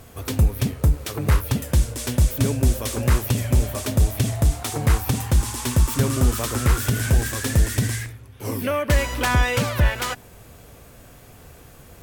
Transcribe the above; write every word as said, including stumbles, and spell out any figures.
I can move you, I can move you. If no move, I can move you, move, I can move you, I can move you. If no move, I can move you, move, I can move you. No break line.